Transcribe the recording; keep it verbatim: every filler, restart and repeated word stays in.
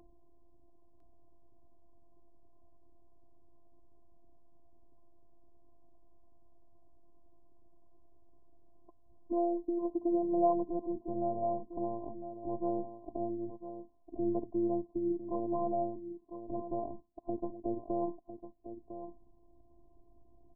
Invertir así por moda, eso, al respecto, al respecto.